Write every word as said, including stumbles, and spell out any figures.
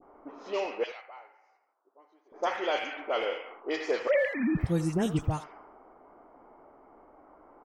poussions vers la base. Je pense que c'est ça qu'il a dit tout à l'heure. Et c'est vrai. Président du parc.